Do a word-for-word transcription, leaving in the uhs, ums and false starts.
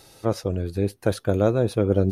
razones de esta escalada es el gran